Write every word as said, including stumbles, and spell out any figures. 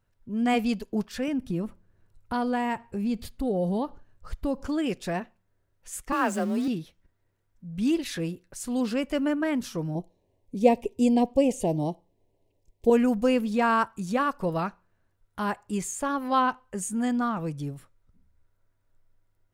Не від учинків, але від того, хто кличе, сказано їй: більший служитиме меншому, як і написано: полюбив я Якова, а Ісава зненавидів.